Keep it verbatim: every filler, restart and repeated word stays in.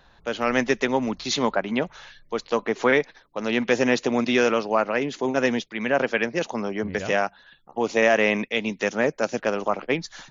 personalmente tengo muchísimo cariño, puesto que fue, cuando yo empecé en este mundillo de los Wargames, fue una de mis primeras referencias cuando yo empecé Mira. a bucear en, en Internet acerca de los Wargames.